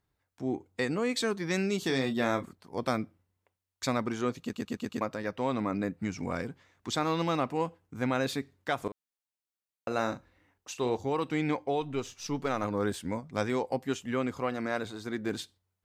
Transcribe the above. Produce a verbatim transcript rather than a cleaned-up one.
που ενώ ήξερα ότι δεν είχε για όταν ξαναμπριζώθηκε και, και, και, και, και για το όνομα NetNewsWire, που σαν όνομα να πω δεν μ' αρέσει καθόλου, αλλά στο χώρο του είναι όντως σούπερ αναγνωρίσιμο. Δηλαδή όποιος λιώνει χρόνια με αρ ες ες readers